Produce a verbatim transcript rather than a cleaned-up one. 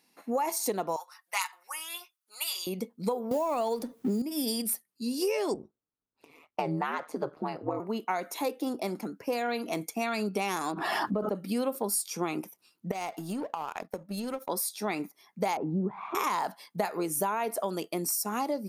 questionable that we need, the world needs you. And not to the point where we are taking and comparing and tearing down, but the beautiful strength that you are, the beautiful strength that you have that resides on the inside of